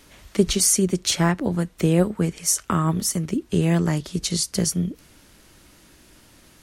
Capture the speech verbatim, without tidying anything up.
Did you see the chap over there with his arms in the air like he just doesn't